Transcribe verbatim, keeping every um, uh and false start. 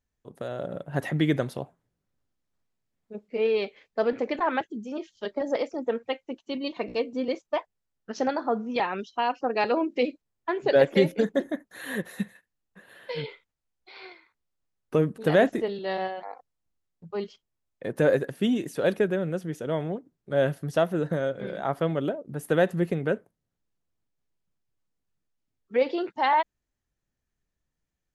فهتحبيه جدا بصراحه. اوكي، طب انت كده عمال تديني في كذا اسم، انت محتاج تكتب لي الحاجات دي لستة، عشان انا هضيع مش هعرف ارجع لهم تاني هنسى ده اكيد. الاسامي. طيب لا بس تابعتي؟ ال قولي. تا- في سؤال كده دايما الناس بيسالوه عموما، آه، مش عارف إذا- عارفاهم ولا لا، بس تابعت بريكنج باد؟ بريكنج باد